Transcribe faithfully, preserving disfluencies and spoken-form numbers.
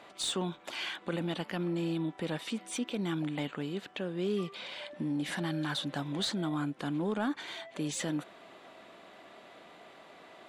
So mbola miaraka amin'ny mopera fitsika ny amin'ilay roa hevitra hoe ny fananana azon-damosina ho an'ny tanora dia isan'ny